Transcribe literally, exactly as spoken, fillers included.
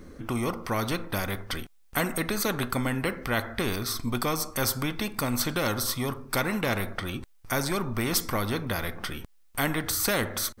to your project directory. And it is a recommended practice because S B T considers your current directory as your base project directory, and it sets